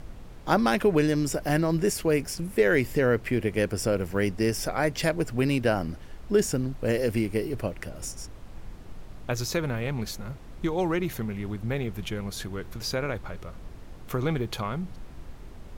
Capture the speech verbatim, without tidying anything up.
I'm Michael Williams, and on this week's very therapeutic episode of Read This, I chat with Winnie Dunn. Listen wherever you get your podcasts. As a seven a m listener, you're already familiar with many of the journalists who work for the Saturday paper. For a limited time,